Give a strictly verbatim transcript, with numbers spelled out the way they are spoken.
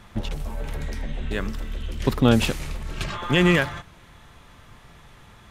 Wiem. Potknąłem się. Nie, nie, nie.